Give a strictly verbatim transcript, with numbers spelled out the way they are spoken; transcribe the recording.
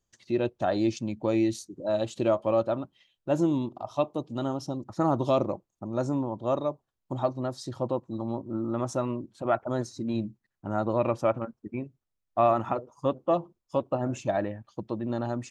كتيره تعيشني كويس، اشتري عقارات، أعمل. لازم اخطط ان انا مثلا عشان هتغرب، انا لازم اتغرب اكون حاطط لنفسي خطط لم- لمثلا سبع ثمان سنين. انا هتغرب سبع ثمان سنين. اه انا حاطط خطه خطه همشي عليها، الخطه دي ان انا همشي